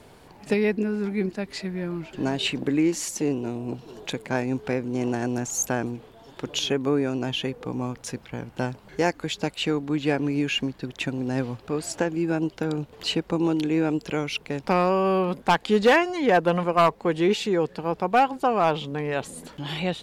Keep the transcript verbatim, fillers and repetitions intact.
To jedno z drugim tak się wiąże. Nasi bliscy no, czekają pewnie na nas tam, potrzebują naszej pomocy, prawda? Jakoś tak się obudziłam i już mi tu ciągnęło. Postawiłam to, się pomodliłam troszkę. To taki dzień, jeden w roku, dziś, jutro, to bardzo ważny jest. Jest